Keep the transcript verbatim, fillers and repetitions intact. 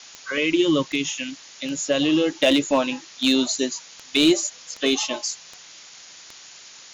Radio location in cellular telephony uses base stations.